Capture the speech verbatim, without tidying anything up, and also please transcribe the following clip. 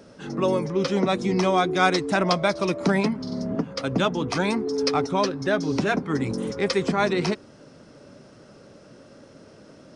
Blowing blue dream like you know I got it. Tatted my back color cream. A double dream. I call it double jeopardy. If they try to hit